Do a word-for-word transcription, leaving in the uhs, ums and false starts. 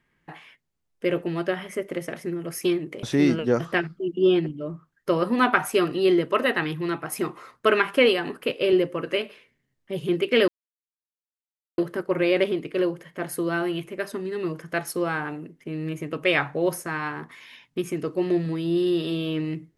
Pero ¿cómo te vas a desestresar si no lo sientes, si no Sí, lo ya. estás viviendo? Todo es una pasión y el deporte también es una pasión. Por más que digamos que el deporte, hay gente que le gusta correr, hay gente que le gusta estar sudada. En este caso a mí no me gusta estar sudada, me me siento pegajosa, me siento como muy... em,